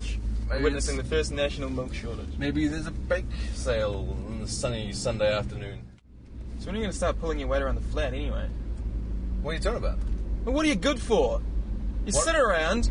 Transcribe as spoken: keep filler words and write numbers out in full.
Maybe witnessing the first national milk shortage. Maybe there's a bake sale on a sunny Sunday afternoon. So when are you going to start pulling your weight around the flat anyway? What are you talking about? Well, what are you good for? You what? sit around...